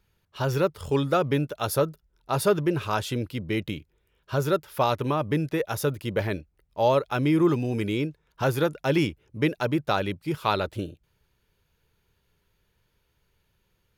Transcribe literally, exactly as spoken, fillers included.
حضرت خلدہ بنت اسد، اسد بن ہاشم کی بیٹی، حضرت فاطمہ بنتِ اسد کی بہن اور امیر المومنین حضرت علی بن ابی طالب کی خالہ تھیں۔